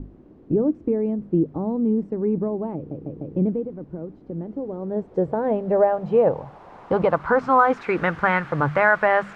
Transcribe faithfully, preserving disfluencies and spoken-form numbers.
You'll experience the all-new Cerebral Way, an innovative approach to mental wellness designed around you. You'll get a personalized treatment plan from a therapist,